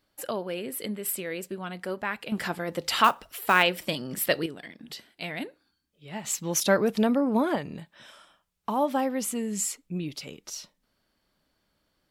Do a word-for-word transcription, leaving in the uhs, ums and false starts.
As always, in this series, we want to go back and cover the top five things that we learned. Erin? Yes, we'll start with number one. All viruses mutate.